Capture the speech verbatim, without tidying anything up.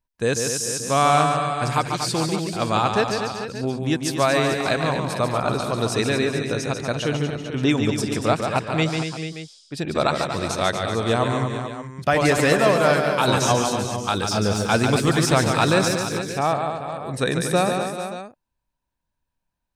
Das war, also habe ich so nicht erwartet, wo wir zwei einmal uns da mal alles von der Seele reden. Das hat ganz schön Bewegung mit sich gebracht. Hat mich ein bisschen überrascht, muss ich sagen. Also wir haben bei dir selber oder alles außen? Alles. alles. Also ich muss wirklich sagen, alles. Klar, unser Insta.